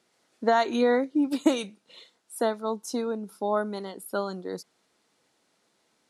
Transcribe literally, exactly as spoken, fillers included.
That year, he made several two- and four-minute cylinders.